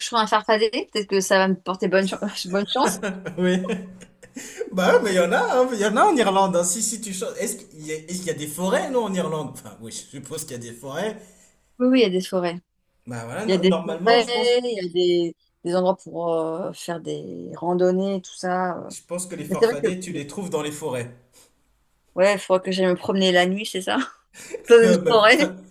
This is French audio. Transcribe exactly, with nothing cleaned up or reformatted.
je ferai un farfadet, peut-être que ça va me porter bonne, ch- bonne chance. Oui. Bah, mais il y en a, hein, il y en a en Irlande, hein. Si, si tu chantes. Est-ce qu'il y a, est-ce qu'il y a des forêts, non, en Irlande? Enfin, oui, je suppose qu'il y a des forêts. Oui, oui, il y a des forêts. Bah voilà, Il y a no- des normalement, forêts, je pense, il y a des, des endroits pour euh, faire des randonnées, tout ça. euh. je pense que les Mais c'est vrai que, farfadets, tu les trouves dans les forêts. ouais, il faudra que j'aille me promener la nuit, c'est ça? Dans une Bah, forêt.